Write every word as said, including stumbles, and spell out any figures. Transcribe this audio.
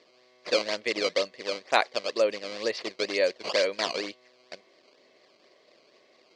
showing I'm video bumping, when in fact I'm uploading an unlisted video to show Matt Lee